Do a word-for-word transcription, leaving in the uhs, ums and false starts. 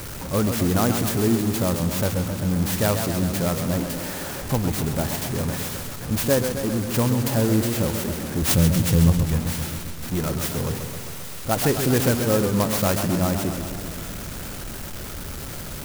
only for United to lose in two thousand seven and then Scousers in two thousand eight. Probably for the best, to be honest. Instead, it was John Terry's Chelsea who Fergie came up against. You know the story. That's it for this episode of Much Cited United.